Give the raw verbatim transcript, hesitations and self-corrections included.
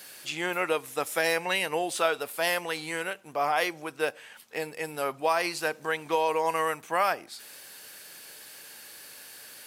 unit of the family and also the family unit and behave with the in, in the ways that bring God honor and praise.